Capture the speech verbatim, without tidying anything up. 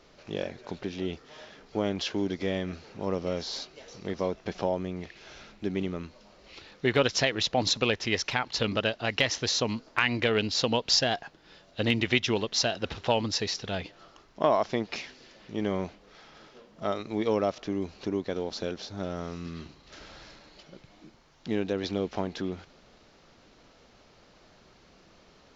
yeah, completely went through the game, all of us, without performing the minimum. We've got to take responsibility as captain, but I guess there's some anger and some upset, an individual upset at the performances today. Well, I think, you know, um, we all have to to look at ourselves. Um, you know, there is no point to